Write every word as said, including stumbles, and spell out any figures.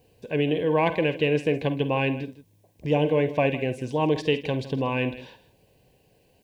I mean, Iraq and Afghanistan come to mind. The ongoing fight against Islamic State comes to mind.